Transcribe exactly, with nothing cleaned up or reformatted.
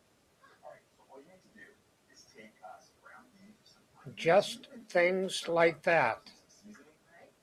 Just things like that.